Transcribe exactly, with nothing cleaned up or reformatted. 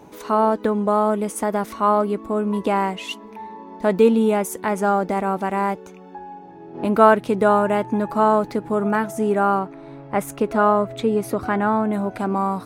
ها دنبال صدف‌های پر می‌گشت تا دلی از عزا درآورد. انگار که دارد نکات پرمغزی را از کتابچه سخنان حکما